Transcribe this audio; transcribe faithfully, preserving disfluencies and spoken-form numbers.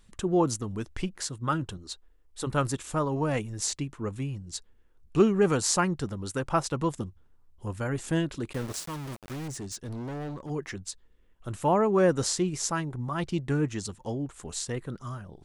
towards them with peaks of mountains. Sometimes it fell away in steep ravines. Blue rivers sang to them as they passed above them, or very faintly came the song of breezes in lone orchards, and far away the sea sang mighty dirges of old forsaken isles.